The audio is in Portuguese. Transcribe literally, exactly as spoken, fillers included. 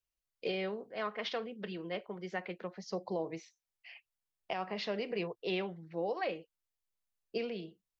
Eu, é uma questão de brio, né? Como diz aquele professor Clovis. É uma questão de brio. Eu vou ler e li.